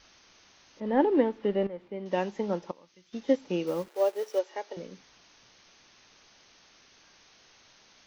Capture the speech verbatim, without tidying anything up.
Another male student is seen dancing on top of the teacher's table while this was happening.